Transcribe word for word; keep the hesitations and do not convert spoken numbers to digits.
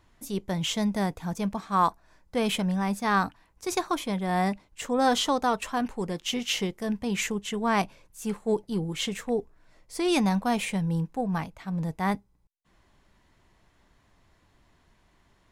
自己本身的条件不好，对选民来讲，这些候选人除了受到川普的支持跟背书之外，几乎一无是处，所以也难怪选民不买他们的单。